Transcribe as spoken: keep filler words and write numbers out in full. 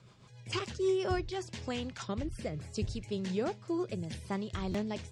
Tacky or just plain common sense to keeping your cool in a sunny island like